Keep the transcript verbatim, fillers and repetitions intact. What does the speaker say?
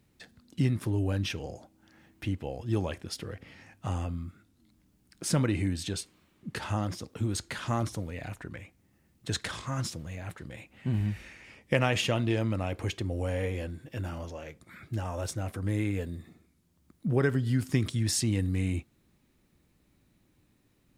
influential people. You'll like this story. Um, somebody who's just constant, who was constantly after me, just constantly after me. Mm-hmm. And I shunned him and I pushed him away. And, and I was like, no, that's not for me. And whatever you think you see in me,